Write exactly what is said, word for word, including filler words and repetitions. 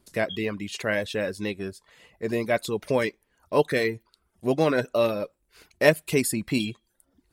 goddamn these trash ass niggas, and then got to a point, okay, we're going to uh, F K C P,